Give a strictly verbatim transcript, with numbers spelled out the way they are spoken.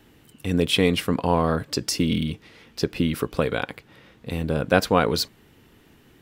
and they changed from R to T to P for playback. And uh, that's why it was